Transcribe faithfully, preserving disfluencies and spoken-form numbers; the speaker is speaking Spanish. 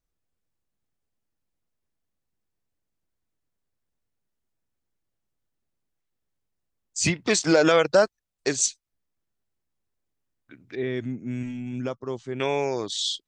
Sí, pues la, la verdad es, eh, mm, la profe nos,